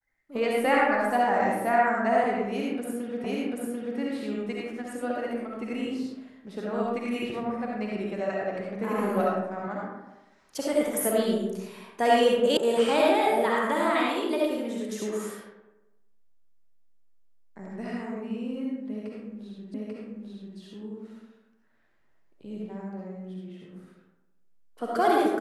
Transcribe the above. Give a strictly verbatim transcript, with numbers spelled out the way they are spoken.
هي الساعة نفسها، الساعة عندها بتقيس بس مش بتقيس بس مش بتمشي، وبتجري في نفس الوقت لكن ما بتجريش. مش اللي هو بتجري شبه ما احنا بنجري كده، لا لكن بتجري بالوقت، اه، فاهمة؟ شكلك هتكسبيني. طيب ايه الحاجة اللي عندها عينين لكن مش بتشوف؟ عندها عينين لكن مش بتشوف. ايه اللي عنده عينين مش بيشوف؟ فكري.